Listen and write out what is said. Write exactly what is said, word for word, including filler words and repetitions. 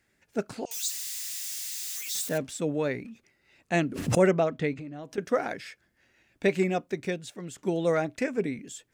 The closet three steps away. And what about taking out the trash? Picking up the kids from school or activities?